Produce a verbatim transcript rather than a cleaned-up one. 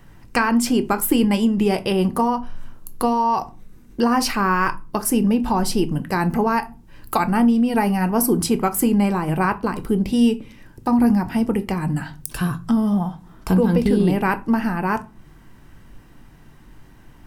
การฉีดวัคซีนในอินเดียเองก็ก็ล่าช้าวัคซีนไม่พอฉีดเหมือนกันเพราะว่าก่อนหน้านี้มีรายงานว่าศูนย์ฉีดวัคซีนในหลายรัฐหลายพื้นที่ต้องระงับให้บริการนะค่ะอ๋อรวมไปถึงในรัฐมหารัฐ